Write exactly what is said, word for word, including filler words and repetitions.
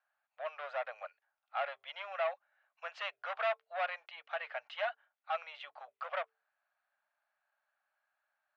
बन्द जादोंमोन आरो बिनि उनाव मोनसे गोब्राब वारेन्टी फारिखान्थिया आंनि जिउखौ गोब्राब